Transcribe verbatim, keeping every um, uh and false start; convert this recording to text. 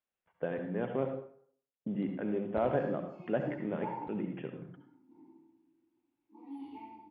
Steiner di annientare la Black Knight Legion.